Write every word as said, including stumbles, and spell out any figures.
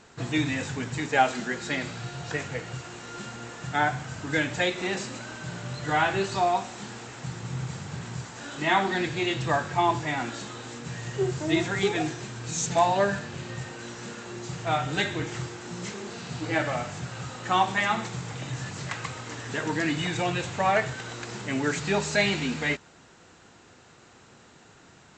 to do this with two thousand grit sand, sandpaper. Alright, we're going to take this, dry this off. Now we're going to get into our compounds. These are even smaller uh, liquid. We have a compound that we're going to use on this product, and we're still sanding basically.